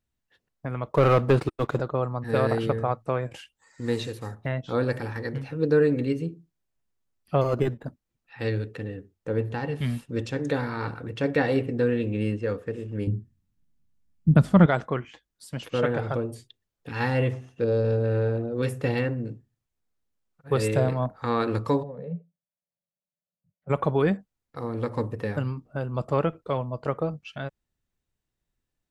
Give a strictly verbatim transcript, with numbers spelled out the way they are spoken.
يعني لما الكرة ردت له كده جوه المنطقة راح شاطها على ايوه. الطاير. ماشي يا صاحبي، ماشي. اقول لك على حاجه، انت مم. بتحب الدوري الانجليزي؟ اه جدا. حلو الكلام. طب انت مم. عارف بتشجع بتشجع ايه في الدوري الانجليزي او فرقه مين؟ بتفرج على الكل بس مش بتفرج بشجع على حد. كويس. عارف آه... ويست هام؟ ويست هام اه. اه لقبه ايه؟ لقبه ايه؟ اه اللقب بتاعه. الم- المطارق او المطرقة مش عارف.